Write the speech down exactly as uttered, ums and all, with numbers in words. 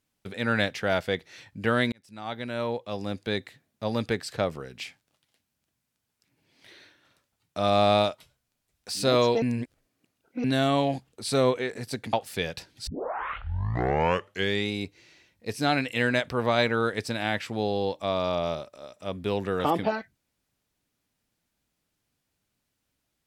of internet traffic during its Nagano Olympic Olympics coverage. Uh, so n- no, so it, it's a outfit. Not a, it's not an internet provider. It's an actual uh a builder of Compaq. Com-